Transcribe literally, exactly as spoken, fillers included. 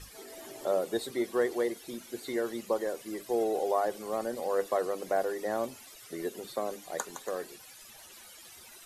Uh, this would be a great way to keep the C R V bug out vehicle alive and running, or if I run the battery down, leave it in the sun, I can charge it.